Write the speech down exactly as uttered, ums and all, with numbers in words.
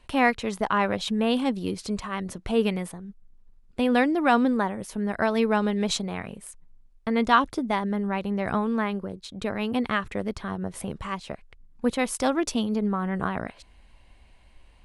characters the Irish may have used in times of paganism. They learned the Roman letters from the early Roman missionaries and adopted them in writing their own language during and after the time of Saint Patrick, which are still retained in modern Irish.